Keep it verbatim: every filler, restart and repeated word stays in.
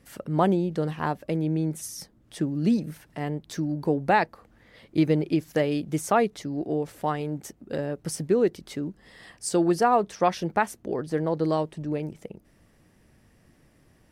money, don't have any means to leave and to go back, even if they decide to or find a possibility to. So without Russian passports, they're not allowed to do anything.